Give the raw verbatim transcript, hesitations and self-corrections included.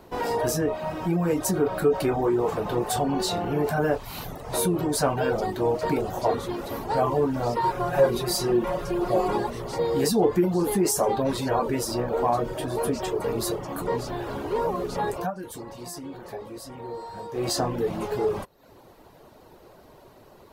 可是因为这个歌给我有很多冲击，因为它在速度上它有很多变化，然后呢，还有就是，呃，也是我编过最少东西，然后编时间花就是最久的一首歌。它的主题是一个感觉是一个很悲伤的一个。